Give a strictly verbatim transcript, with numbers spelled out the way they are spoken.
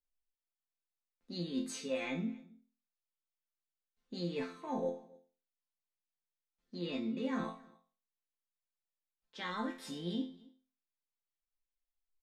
以前、以后、饮料、着急、